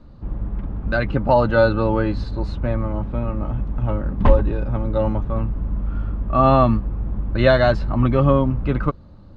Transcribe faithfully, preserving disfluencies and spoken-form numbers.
Daddy can apologize, by the way. He's still spamming my phone. I haven't replied yet. I haven't got on my phone. Um, but yeah, guys, I'm gonna go home, get a quick